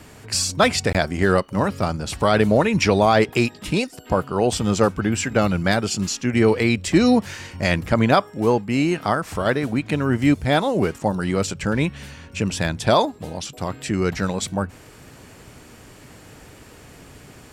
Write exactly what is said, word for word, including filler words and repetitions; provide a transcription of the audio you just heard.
It's nice to have you here up north on this Friday morning, July eighteenth. Parker Olson is our producer down in Madison Studio A two. And coming up will be our Friday Week in Review panel with former U S Attorney Jim Santel. We'll also talk to uh, journalist Mark